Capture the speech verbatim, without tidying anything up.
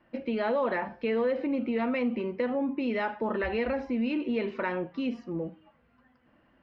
investigadora quedó definitivamente interrumpida por la Guerra Civil y el franquismo.